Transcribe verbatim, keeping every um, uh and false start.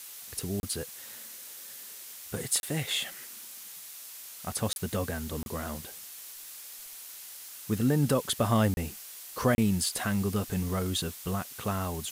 towards it. But it's fish. I tossed the dog end on the ground. With lindocks behind me, cranes tangled up in rows of black clouds